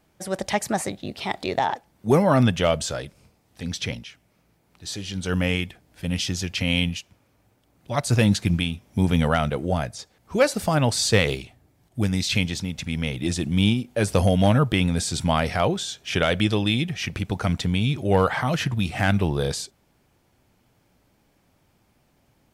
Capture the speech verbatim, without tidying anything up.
With a text message, you can't do that. When we're on the job site, things change. Decisions are made, finishes are changed. Lots of things can be moving around at once. Who has the final say when these changes need to be made? Is it me as the homeowner, being this is my house? Should I be the lead? Should people come to me? Or how should we handle this?